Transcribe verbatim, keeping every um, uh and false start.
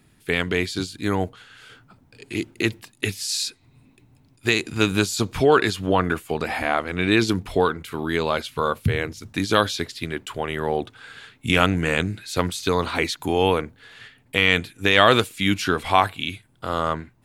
fan bases. You know, it, it it's they the the support is wonderful to have, and it is important to realize for our fans that these are sixteen to twenty year old young men, some still in high school, and and they are the future of hockey. Um,